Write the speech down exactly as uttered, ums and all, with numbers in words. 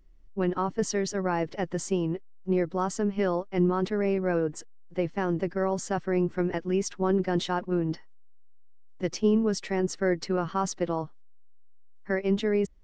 When officers arrived at the scene, near Blossom Hill and Monterey Roads, they found the girl suffering from at least one gunshot wound. The teen was transferred to a hospital. Her injuries